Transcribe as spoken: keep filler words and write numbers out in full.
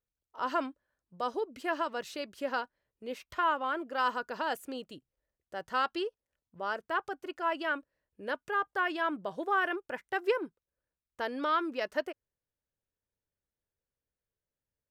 अहं बहुभ्यः वर्षेभ्यः निष्ठावान् ग्राहकः अस्मीति, तथापि वार्तापत्रिकायां न प्राप्तायां बहुवारं प्रष्टव्यम्? तन्मां व्यथते।